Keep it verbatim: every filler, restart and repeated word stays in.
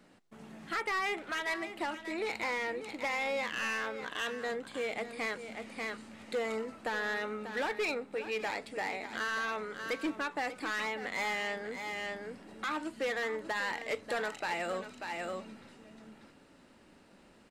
Hi guys, my name is Kelsey, and today um, I'm going to attempt attempt doing some vlogging for you guys today. Um, this is my first time, and and I have a feeling that it's gonna fail. fail.